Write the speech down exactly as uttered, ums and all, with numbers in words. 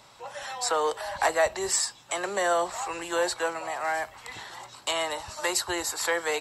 So I got this in the mail from the U S government, right? And basically it's a survey